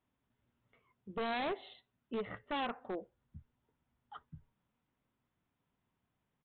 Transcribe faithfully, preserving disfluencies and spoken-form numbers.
باش يخترقوا